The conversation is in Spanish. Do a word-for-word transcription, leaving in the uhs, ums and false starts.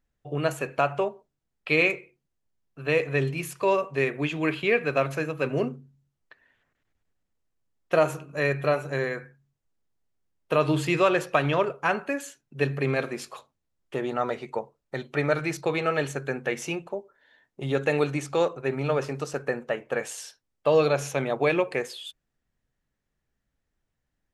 un acetato que de, del disco de Wish You Were Here, de Dark Side of the Moon, tras, eh, tras, eh, traducido al español antes del primer disco que vino a México. El primer disco vino en el setenta y cinco y yo tengo el disco de mil novecientos setenta y tres. Todo gracias a mi abuelo, que es